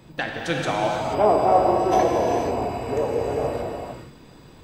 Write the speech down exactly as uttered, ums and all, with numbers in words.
带着正着。